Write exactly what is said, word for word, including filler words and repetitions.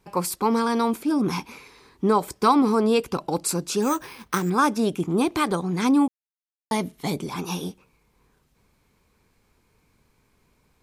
ako v spomalenom filme. No v tom ho niekto odsočil a mladík nepadol na ňu, ale vedľa nej.